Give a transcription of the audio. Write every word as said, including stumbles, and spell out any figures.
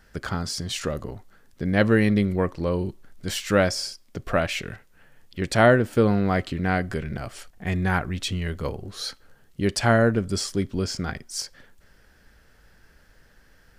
the constant struggle, the never-ending workload, the stress, the pressure. You're tired of feeling like you're not good enough and not reaching your goals. You're tired of the sleepless nights.